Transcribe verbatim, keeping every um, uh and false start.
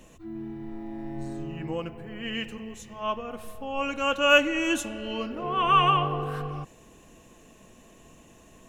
Simon Petrus aber folgerte Jesu nach